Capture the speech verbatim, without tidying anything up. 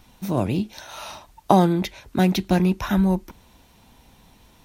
fori, ond mae'n dibynnu pa mor